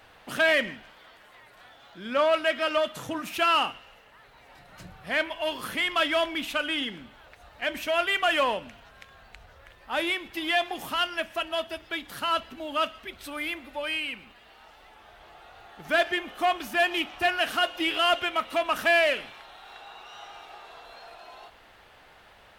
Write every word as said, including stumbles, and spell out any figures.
לכם לא לגלות חולשה. הם עורכים היום משאלים, הם שואלים היום האם תהיה מוכן לפנות את ביתך תמורת פיצויים גבוהים, ובמקום זה ניתן לך דירה במקום אחר.